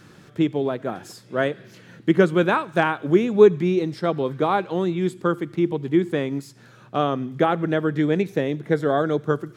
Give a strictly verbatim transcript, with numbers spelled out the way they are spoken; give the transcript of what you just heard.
people like us, right? Because without that, we would be in trouble. If God only used perfect people to do things, um, God would never do anything because there are no perfect